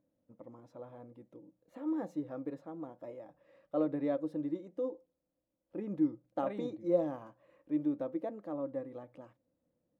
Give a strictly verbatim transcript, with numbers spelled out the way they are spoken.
permasalahan gitu. Sama sih, hampir sama kayak kalau dari aku sendiri itu rindu, tapi rindu. ya rindu. Tapi kan kalau dari laki-laki